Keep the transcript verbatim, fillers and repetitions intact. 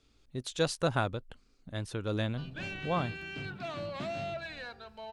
"It's just a habit," answered Olenin. "Why?"